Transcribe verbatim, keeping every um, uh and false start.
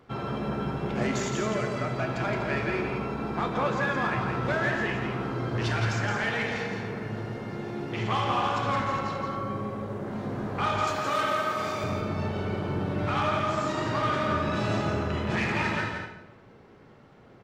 Hey, Stuart, got that tight, baby. How close am I? Where is he? Ich habe es erledigt. Ich brauche Auskunft. Auskunft!